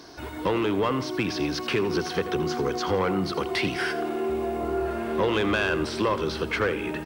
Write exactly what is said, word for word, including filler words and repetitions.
Only one species kills its victims for its horns or teeth. Only man slaughters for trade.